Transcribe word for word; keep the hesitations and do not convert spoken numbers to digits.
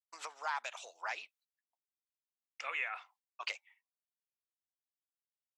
the rabbit hole, right? Oh, yeah. Okay.